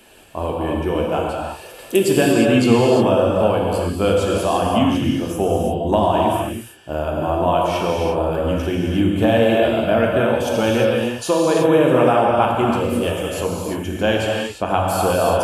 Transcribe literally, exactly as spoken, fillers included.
I hope you enjoyed that. Incidentally, these are all uh, poems and verses that I usually perform live. Uh, my live show, uh, usually in the U K, uh, America, Australia. So if we ever allowed back into the theatre at some future date, perhaps uh, I'll